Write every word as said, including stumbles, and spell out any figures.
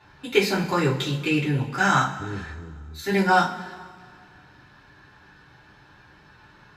見てその声を聞いているのか、それが